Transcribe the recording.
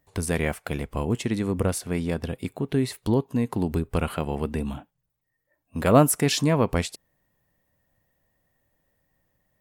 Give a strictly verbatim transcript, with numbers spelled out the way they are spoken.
Зарявкали по очереди, выбрасывая ядра и кутаясь в плотные клубы порохового дыма. Голландская шнява почти